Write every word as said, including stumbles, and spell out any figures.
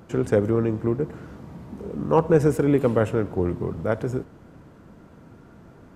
Everyone included, not necessarily Compassionate Kozhikode. That is